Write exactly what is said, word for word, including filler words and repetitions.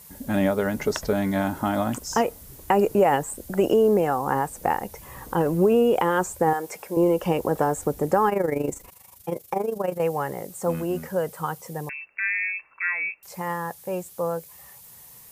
Any other interesting uh, highlights? I, I, yes, the email aspect. Uh, we asked them to communicate with us with the diaries in any way they wanted. So mm-hmm. we could talk to them on chat, Facebook.